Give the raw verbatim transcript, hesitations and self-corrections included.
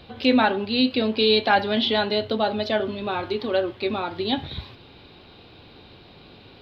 के मारूंगी क्योंकि ताजवंश आंदे तो बाद मैं झाड़ू नहीं मारती, थोड़ा रुक के मारती हाँ।